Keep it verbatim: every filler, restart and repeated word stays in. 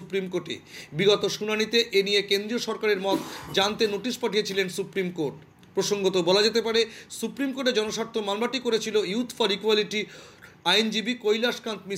Supreme কোর্টে। বিগত শুনানিতে এ নিয়ে কেন্দ্রীয় সরকারের মত জানতে নোটিশ পাঠিয়েছিলেন সুপ্রিম কোর্ট। প্রসঙ্গত বলা যেতে পারে, সুপ্রিম কোর্টে জনস্বার্থ মামলাটি করেছিল ইউথ ফর ইকুয়ালিটি আইনজীবী কৈলাসকান্ত